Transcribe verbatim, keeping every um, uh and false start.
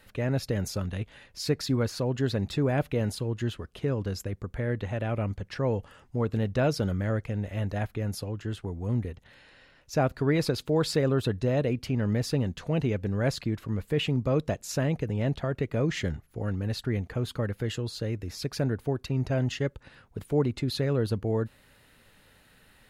Afghanistan Sunday. Six U S soldiers and two Afghan soldiers were killed as they prepared to head out on patrol. More than a dozen American and Afghan soldiers were wounded. South Korea says four sailors are dead, eighteen are missing, and twenty have been rescued from a fishing boat that sank in the Antarctic Ocean. Foreign Ministry and Coast Guard officials say the six hundred fourteen ton ship with forty-two sailors aboard